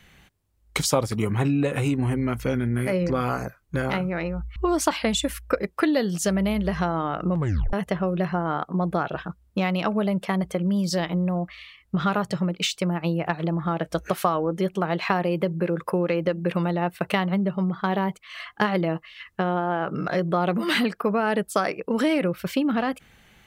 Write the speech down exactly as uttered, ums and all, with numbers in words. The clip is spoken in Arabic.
كيف صارت اليوم؟ هل هي مهمة فعلا إنه يطلع؟ أيوة. لا. أيوة أيوة هو صح. نشوف كل الزمنين لها مميزاتها ولها مضارها. يعني أولا كانت الميزة إنه مهاراتهم الاجتماعية أعلى، مهارة التفاوض، يطلع الحارة يدبروا الكورة يدبروا ملعب، فكان عندهم مهارات أعلى، يتضاربوا مع الكبار وغيره، ففي مهارات